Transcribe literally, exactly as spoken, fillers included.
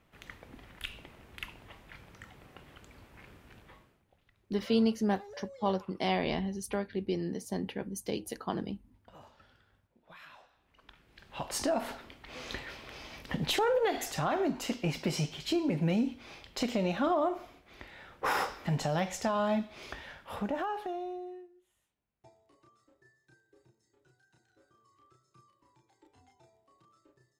The Phoenix metropolitan area has historically been the center of the state's economy. Oh, wow. Hot stuff. Join me next time in Tiddly's Busy Kitchen with me, Tiddly Hahn. Until next time, Goede Haven.